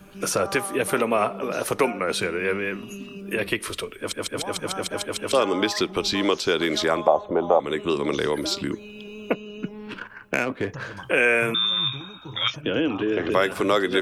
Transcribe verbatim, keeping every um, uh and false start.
Altså, det, jeg føler mig for dum, når jeg ser det. Jeg, jeg, jeg kan ikke forstå det. Jeg, jeg, jeg, jeg, jeg, jeg, jeg, jeg. Så har man mistet et par timer til, at ens hjerne bare smelter, og man ikke ved, hvad man laver med sit liv. Ja, okay. Uh, ja, jamen, det, jeg kan bare ikke få nok af det